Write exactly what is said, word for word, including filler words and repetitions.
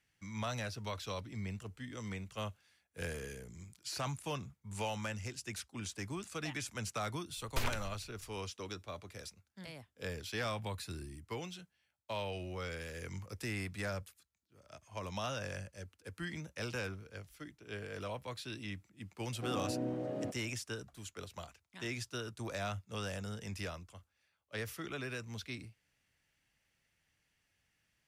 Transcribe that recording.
mange af os er vokset op i mindre byer, mindre øh, samfund, hvor man helst ikke skulle stikke ud, fordi ja. hvis man stak ud, så kunne man også få stukket et par på kassen. Ja, ja. Øh, så jeg er opvokset i Bogense, og, øh, og det, jeg holder meget af, af, af byen. Alle, der er, er født øh, eller opvokset i, i Bogense, ved også, at det er ikke et sted, du spiller smart. Ja. Det er ikke et sted, du er noget andet end de andre. Og jeg føler lidt, at måske